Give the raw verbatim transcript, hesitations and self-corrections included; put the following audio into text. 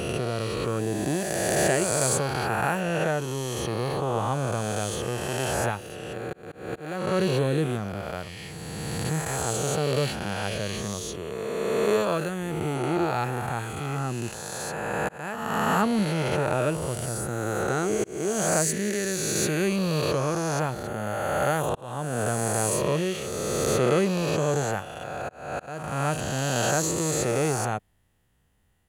کار جالبی هم بود برام. راست آدم بی‌گیر و اهل تحقیق هم بود. همون که اول خواستم تصمیم گرفت این نوشه ها رو ضبط رفت با همون دم و دستگاهش صدای نوشه ها رو ضبط بعد متن دست و صدای ضبط